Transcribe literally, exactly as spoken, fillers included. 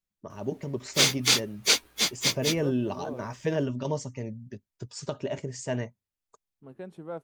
مع أبوك كان بيبسطك جدًا، السفرية بالضبط الع آه. المعفنة اللي في جمصة كانت بتبسطك لآخر السنة. ما كانش بقى